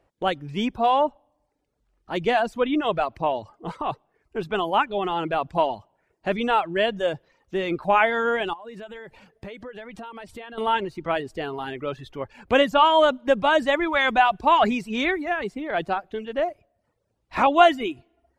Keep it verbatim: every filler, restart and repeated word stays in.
Like the Paul? I guess. What do you know about Paul? Oh, there's been a lot going on about Paul. Have you not read the, the Inquirer and all these other papers every time I stand in line? You probably didn't stand in line at a grocery store. But it's all a, the buzz everywhere about Paul. He's here? Yeah, he's here. I talked to him today. How was he?